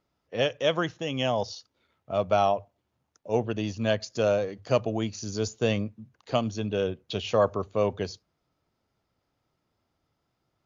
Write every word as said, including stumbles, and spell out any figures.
e- everything else about over these next uh, couple weeks as this thing comes into to sharper focus.